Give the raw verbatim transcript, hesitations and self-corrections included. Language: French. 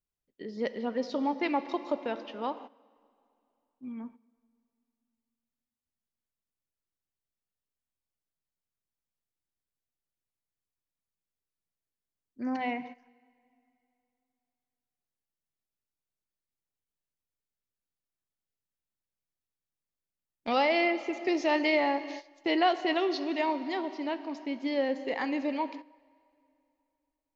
J'ai- J'avais surmonté ma propre peur, tu vois. Mm. Ouais, ouais, c'est ce que j'allais. euh, c'est là, c'est là où je voulais en venir. Au final, quand je t'ai dit, euh, c'est un événement